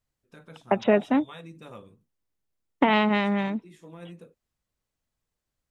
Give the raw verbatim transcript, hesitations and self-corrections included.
তো একটা আচ্ছা শান্তি আচ্ছা। সময় দিতে হবে। হ্যাঁ হ্যাঁ হ্যাঁ। শান্তি সময় দিতে